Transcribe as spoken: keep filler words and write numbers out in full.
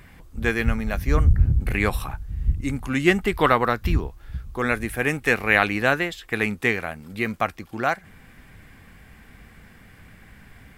de denominación Rioja, incluyente y colaborativo con las diferentes realidades que la integran y en particular